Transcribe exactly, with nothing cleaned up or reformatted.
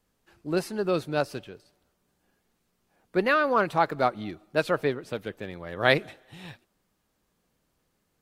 Listen to those messages. But now I want to talk about you. That's our favorite subject anyway, right?